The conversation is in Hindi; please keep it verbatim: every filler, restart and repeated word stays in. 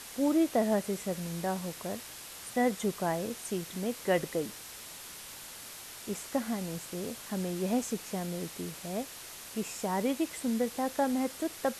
पूरी तरह से शर्मिंदा होकर सर झुकाए सीट में गड़ गई। इस कहानी से हमें यह शिक्षा मिलती है कि शारीरिक सुंदरता का महत्व तब